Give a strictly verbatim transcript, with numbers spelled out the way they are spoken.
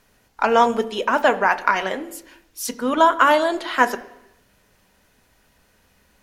Along with the other rat islands, Segula Island has a